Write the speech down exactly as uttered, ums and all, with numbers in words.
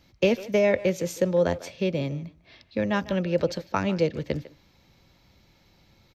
If there is a symbol that's hidden, you're not going to be able to find it within